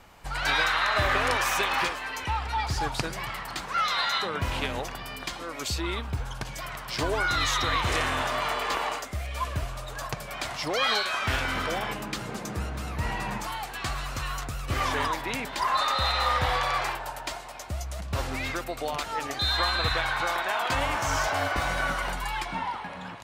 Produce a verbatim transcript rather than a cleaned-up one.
And then Simpson, third kill. Serve receive. Jordan straight down. Jordan with a sailing deep. Of the triple block and in front of the back row. Now